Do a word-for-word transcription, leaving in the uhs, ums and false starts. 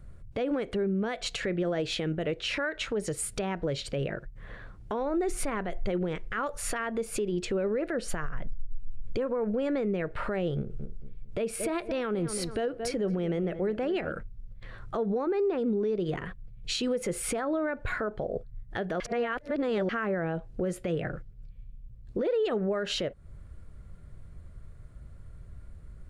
They went through much tribulation, but a church was established there. On the Sabbath, they went outside the city to a riverside. There were women there praying. They sat down and spoke to the women that were there. A woman named Lydia, she was a seller of purple of the Thyatira, was there. Lydia worshiped